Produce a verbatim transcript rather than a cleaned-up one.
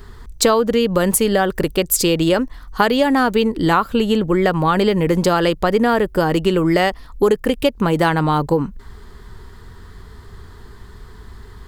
Chaudhary Bansi Lal cricket stadium ஹரியானாவின் லாஹ்லியில் உள்ள மாநில நெடுஞ்சாலை பதினாறுக்கு அருகிலுள்ள ஒரு கிரிக்கெட் மைதானமாகும்.